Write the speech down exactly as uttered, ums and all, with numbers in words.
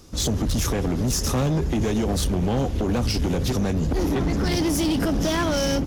Son petit frère, le Mistral, est d'ailleurs en ce moment au large de la Birmanie. On peut coller des hélicoptères euh,